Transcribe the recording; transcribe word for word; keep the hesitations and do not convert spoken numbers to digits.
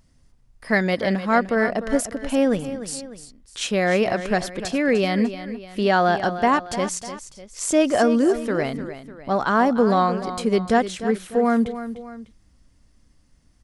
Kermit and Harper, Episcopalians. Cherry, a Presbyterian, Fiala, a Baptist, Sig, a Lutheran, while I belonged to the Dutch Reformed